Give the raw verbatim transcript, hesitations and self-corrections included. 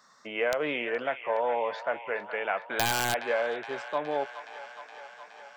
Y a vivir en la costa, al frente de la playa, ese es como